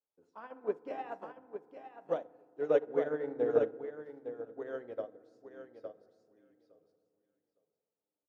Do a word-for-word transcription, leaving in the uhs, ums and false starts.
I'm with Gavin. I'm with Gavin. Right. They're like wearing. They're like wearing. They're wearing it on their wearing it on their.